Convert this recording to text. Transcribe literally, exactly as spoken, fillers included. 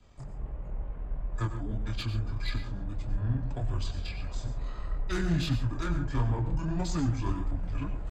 Evet, o geçirdiğin kötü şeklindeki o dersi geçireceksin. En iyi şekilde, en mükemmel, bugün nasıl en güzel yapabilirim?